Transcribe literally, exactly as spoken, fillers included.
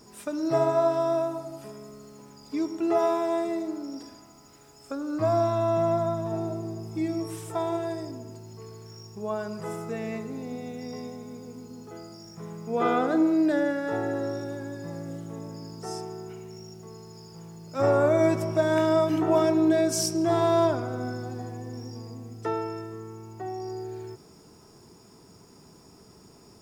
For love, you blind. For love, you find one thing, oneness, earthbound oneness night.